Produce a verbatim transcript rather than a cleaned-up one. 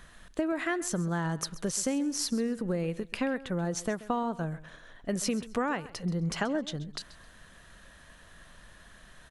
They were handsome lads with the same smooth way that characterized their father, and seemed bright and intelligent.